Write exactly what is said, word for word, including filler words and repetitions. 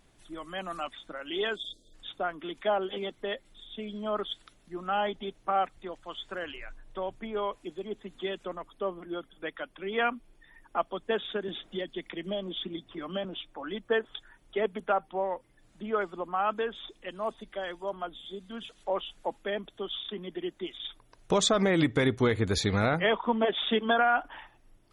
ιωμένων Αυστραλίας. Στα αγγλικά λέγεται Seniors United Party of Australia, το οποίο ιδρύθηκε τον Οκτώβριο του δύο χιλιάδες δεκατρία από τέσσερις διακεκριμένους ηλικιωμένους πολίτες και έπειτα από δύο εβδομάδες ενώθηκα εγώ μαζί τους ως ο πέμπτος συνιδρυτής. Πόσα μέλη περίπου έχετε σήμερα? Έχουμε σήμερα